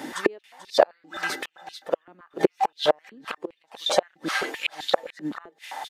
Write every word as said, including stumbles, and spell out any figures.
viernes, el programa desde Israel, pueden escuchar en